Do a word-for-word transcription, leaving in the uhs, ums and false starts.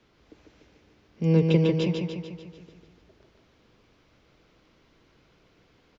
нуки нуки